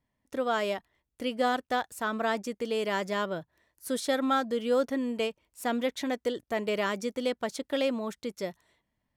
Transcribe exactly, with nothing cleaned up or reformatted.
ശത്രുവായ ത്രിഗാർത സാമ്രാജ്യത്തിലെ രാജാവ് സുശർമ്മ ദുര്യോധനന്റെ സംരക്ഷണത്തിൽ തന്റെ രാജ്യത്തിലെ പശുക്കളെ മോഷ്ടിച്ച്